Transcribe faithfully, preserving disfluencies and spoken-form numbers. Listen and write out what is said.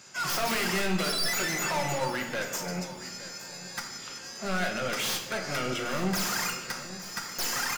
Saw me again, but couldn't call more rebets in. Alright, another spec nose room.